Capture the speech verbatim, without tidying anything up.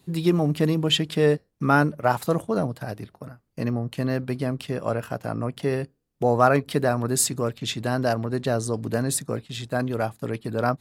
دیگه ممکنه این باشه که من رفتار خودم رو تعدیل کنم. یعنی ممکنه بگم که آره خطرناکه، باورم که در مورد سیگار کشیدن، در مورد جذاب بودن سیگار کشیدن یا رفتاری که دارم